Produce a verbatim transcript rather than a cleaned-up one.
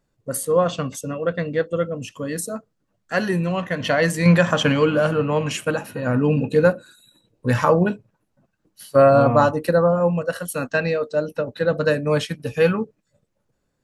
بس هو عشان في سنة أولى كان جايب درجة مش كويسة. قال لي إن هو كانش عايز ينجح عشان يقول لأهله إن هو مش فالح في علوم وكده ويحول. اه. فبعد كده بقى أول ما دخل سنة تانية وتالتة وكده بدأ إن هو يشد حيله.